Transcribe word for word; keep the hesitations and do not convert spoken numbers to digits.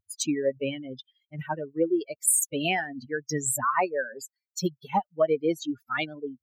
to your advantage and how to really expand your desires to get what it is you finally